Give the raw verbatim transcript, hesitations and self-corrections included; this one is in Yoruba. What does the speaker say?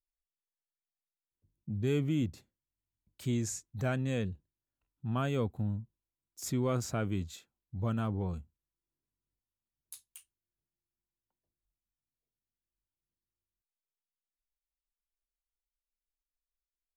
David, Kizz Daniel, Mayokun, Tiwa Savage, Burna Boy.